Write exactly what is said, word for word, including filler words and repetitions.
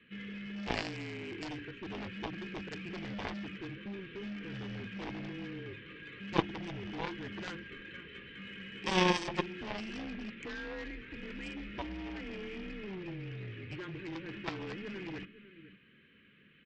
Eh, en el caso de las fuentes que prácticamente se conjuntos en donde son cuatro minutos de trance. Eh, yo estoy ubicado en este momento en, digamos, en los alrededores de la universidad.